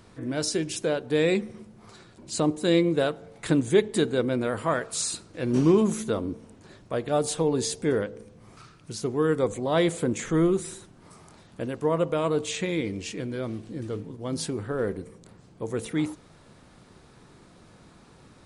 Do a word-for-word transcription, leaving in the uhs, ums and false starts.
message that day, something that convicted them in their hearts and moved them by God's Holy Spirit. It was the word of life and truth, and it brought about a change in them, in the ones who heard. Over three